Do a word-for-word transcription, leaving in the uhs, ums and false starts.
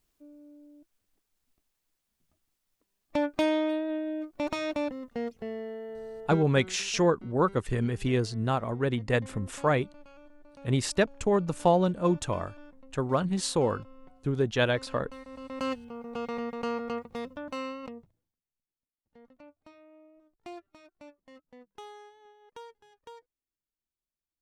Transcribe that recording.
I will make short work of him if he is not already dead from fright." And he stepped toward the fallen Otar to run his sword through the Jedak's heart.